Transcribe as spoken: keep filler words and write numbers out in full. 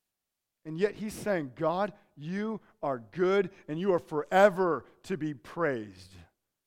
And yet he's saying, God, you are good and you are forever to be praised.